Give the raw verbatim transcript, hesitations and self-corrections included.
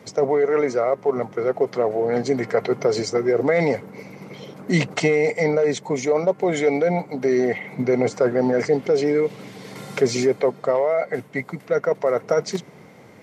Esta fue realizada por la empresa Cotrafón y el Sindicato de Taxistas de Armenia, y que en la discusión la posición de, de, de nuestra gremial siempre ha sido que si se tocaba el pico y placa para taxis,